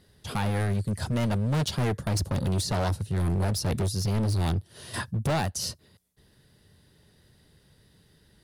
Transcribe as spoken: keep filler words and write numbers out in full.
higher. You can command a much higher price point when you sell off of your own website versus Amazon. But